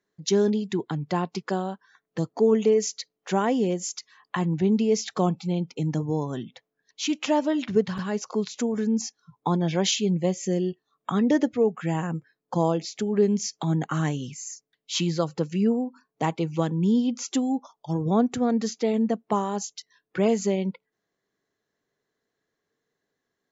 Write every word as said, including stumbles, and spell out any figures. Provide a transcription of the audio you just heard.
journey to Antarctica, the coldest, driest, and windiest continent in the world. She traveled with high school students on a Russian vessel under the program called Students on Ice. She's of the view that if one needs to or want to understand the past, present,